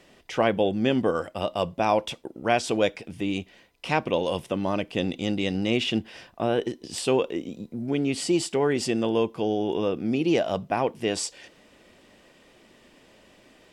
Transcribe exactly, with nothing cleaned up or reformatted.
tribal member uh, about Rassawek, the capital of the Monacan Indian Nation. Uh, so when you see stories in the local uh, media about this,